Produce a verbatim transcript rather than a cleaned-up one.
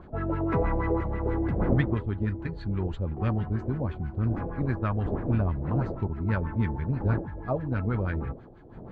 Amigos oyentes, los saludamos desde Washington y les damos la más cordial bienvenida a una nueva